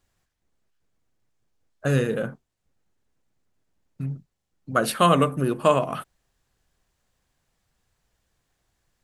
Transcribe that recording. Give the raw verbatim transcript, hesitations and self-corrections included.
เออบัตรช่อรถมือพ่อ